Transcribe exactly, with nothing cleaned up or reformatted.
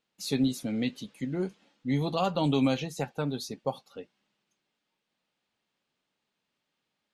L'expressionnisme méticuleux lui vaudra d'endommager certains de ses portraits.